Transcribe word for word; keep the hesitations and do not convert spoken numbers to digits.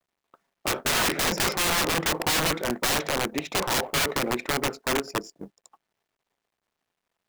Als der Einsatzwagen runterkurvt, entweicht eine dichte Rauchwolke in Richtung des Polizisten.